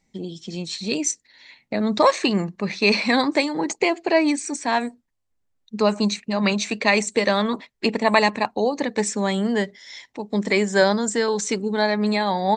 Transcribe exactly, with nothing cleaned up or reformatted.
que que a gente diz, eu não tô afim, porque eu não tenho muito tempo pra isso, sabe? Tô a fim de realmente ficar esperando ir pra trabalhar pra outra pessoa ainda. Pô, com três anos eu seguro na minha